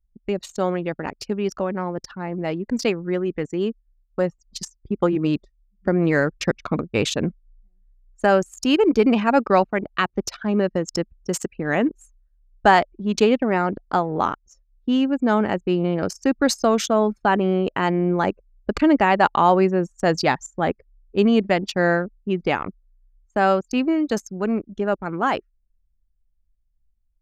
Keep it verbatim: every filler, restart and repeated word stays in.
they have so many different activities going on all the time that you can stay really busy with just people you meet from your church congregation. So Stephen didn't have a girlfriend at the time of his di- disappearance, but he dated around a lot. He was known as being, you know, super social, funny, and like the kind of guy that always is, says yes, like any adventure, he's down. So Stephen just wouldn't give up on life.